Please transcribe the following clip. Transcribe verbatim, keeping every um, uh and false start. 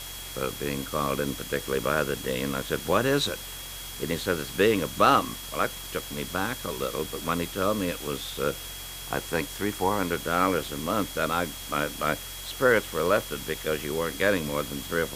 uh, being called in, particularly by the dean. I said, what is it? And he said, it's being a bum. Well, that took me back a little, but when he told me it was, uh, I think, three, four hundred dollars a month, then I, my, my spirits were lifted because you weren't getting more than three or